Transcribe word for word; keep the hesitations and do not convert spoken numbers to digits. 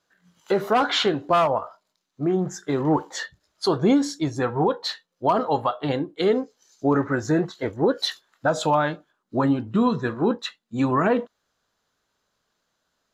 A fraction power means a root. So this is a root, one over n. N will represent a root. That's why when you do the root, you write